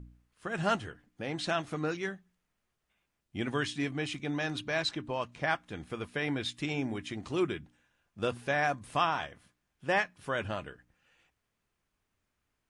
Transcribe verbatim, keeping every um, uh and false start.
Fred Hunter, name sound familiar? University of Michigan men's basketball captain for the famous team which included the Fab Five. That Fred Hunter.